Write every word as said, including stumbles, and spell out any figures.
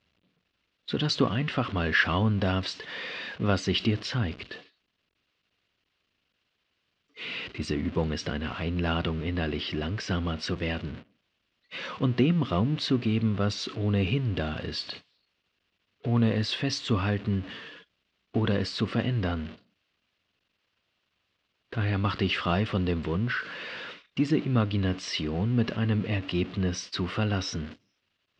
sodass du einfach mal schauen darfst, was sich dir zeigt. Diese Übung ist eine Einladung, innerlich langsamer zu werden und dem Raum zu geben, was ohnehin da ist, ohne es festzuhalten oder es zu verändern. Daher mach dich frei von dem Wunsch, diese Imagination mit einem Ergebnis zu verlassen.